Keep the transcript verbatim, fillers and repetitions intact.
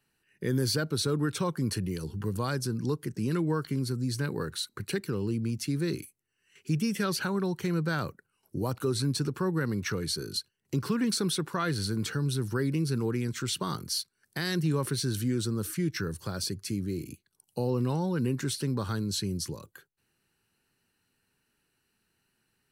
In this episode, we're talking to Neil, who provides a look at the inner workings of these networks, particularly MeTV. He details how it all came about, what goes into the programming choices, including some surprises in terms of ratings and audience response, and he offers his views on the future of classic T V. All in all, an interesting behind-the-scenes look.